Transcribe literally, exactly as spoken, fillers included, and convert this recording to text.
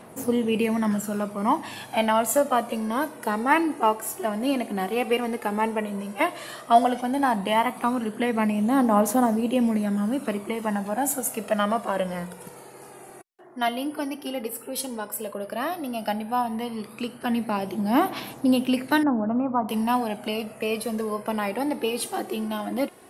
Full வீடியோவும் நம்ம சொல்ல போகிறோம். அண்ட் ஆல்சோ பார்த்திங்கன்னா கமெண்ட் பாக்ஸில் வந்து எனக்கு நிறைய பேர் வந்து கமெண்ட் பண்ணியிருந்தீங்க. அவங்களுக்கு வந்து நான் டேரெக்டாகவும் ரிப்ளை பண்ணியிருந்தேன். அண்ட் ஆல்சோ நான் வீடியோ மூலியமாகவும் இப்போ ரிப்ளை பண்ண போகிறேன். ஸோ ஸ்கிப் பண்ணாமல் பாருங்கள். நான் லிங்க் வந்து கீழே டிஸ்கிரிப்ஷன் பாக்ஸில் கொடுக்குறேன். நீங்கள் கண்டிப்பாக வந்து கிளிக் பண்ணி பாருங்க. நீங்கள் கிளிக் பண்ண உடனே பார்த்திங்கன்னா ஒரு ப்ளே பேஜ் வந்து ஓப்பன் ஆகிடும். அந்த பேஜ் பார்த்திங்கன்னா வந்து